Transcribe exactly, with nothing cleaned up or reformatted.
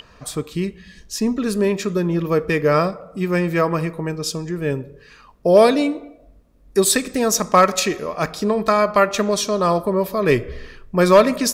Isso aqui, simplesmente o Danilo vai pegar e vai enviar uma recomendação de venda. Olhem, eu sei que tem essa parte, aqui não está a parte emocional, como eu falei, mas olhem que